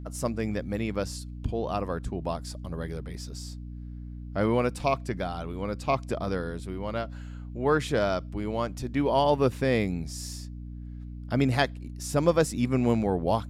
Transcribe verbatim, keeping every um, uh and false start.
That's something that many of us pull out of our toolbox on a regular basis. Right? We want to talk to God. We want to talk to others. We want to worship. We want to do all the things. I mean, heck, some of us, even when we're walking